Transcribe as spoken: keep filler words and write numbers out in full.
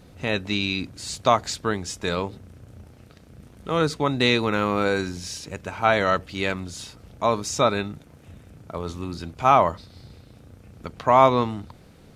had the stock spring still. Noticed one day when I was at the higher R P Ms, all of a sudden I was losing power. The problem